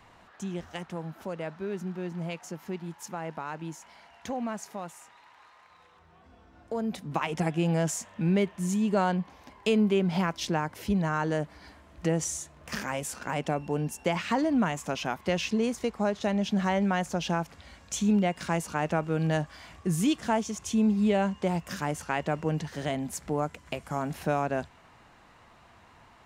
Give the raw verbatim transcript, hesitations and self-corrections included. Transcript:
Die Rettung vor der bösen, bösen Hexe für die zwei Barbies, Thomas Voss. Und weiter ging es mit Siegern in dem Herzschlagfinale des Kreisreiterbunds, der Hallenmeisterschaft, der schleswig-holsteinischen Hallenmeisterschaft, Team der Kreisreiterbünde. Siegreiches Team hier, der Kreisreiterbund Rendsburg-Eckernförde.